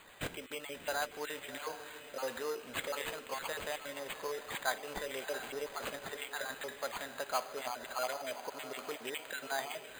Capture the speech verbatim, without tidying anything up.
Skip भी नहीं करा, पूरी वीडियो जो इंस्टॉलेशन प्रोसेस है मैंने उसको स्टार्टिंग से लेकर जीरो परसेंट से हंड्रेड परसेंट तक आपको यहाँ दिखा रहा हूँ। आपको बिल्कुल वेट करना है